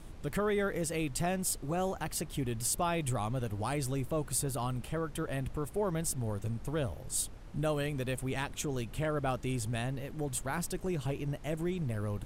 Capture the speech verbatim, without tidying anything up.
The Courier is a tense, well-executed spy drama that wisely focuses on character and performance more than thrills, knowing that if we actually care about these men, it will drastically heighten every narrowed